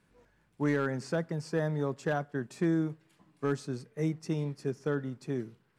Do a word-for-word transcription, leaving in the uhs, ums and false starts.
We are in Second Samuel chapter two, verses eighteen to thirty-two.